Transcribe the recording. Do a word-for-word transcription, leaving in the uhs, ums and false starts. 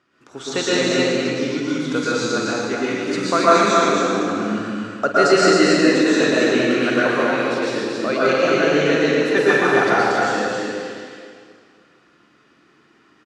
Procenten gifter sig, der bliver til folkeskolen. Og det er det, der er det, man gør for mig. Og i dag er det femoghalvfjerds procent.